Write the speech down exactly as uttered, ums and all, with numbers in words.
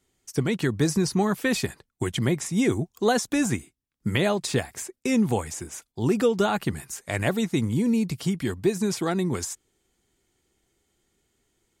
to make your business more efficient, which makes you less busy. Mail checks, invoices, legal documents, and everything you need to keep your business running with